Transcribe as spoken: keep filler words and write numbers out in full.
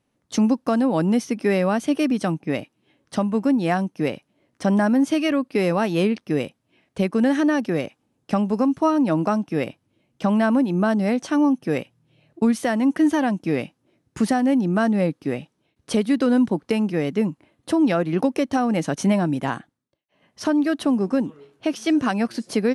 중부권은 원네스교회와 세계비전교회, 전북은 예안교회, 전남은 세계로교회와 예일교회, 대구는 하나교회, 경북은 포항영광교회, 경남은 임마누엘 창원교회, 울산은 큰사랑교회, 부산은 임마누엘교회, 제주도는 복된교회 등 총 열일곱 개 타운에서 진행합니다. 선교총국은 핵심 방역수칙을